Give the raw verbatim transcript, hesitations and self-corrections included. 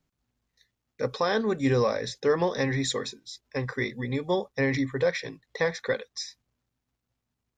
The plan would utilize thermal energy sources and create renewable energy production tax credits.